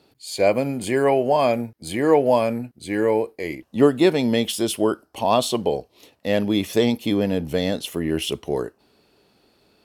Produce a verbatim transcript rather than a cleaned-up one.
seven zero one, zero one zero eight. Your giving makes this work possible, and we thank you in advance for your support.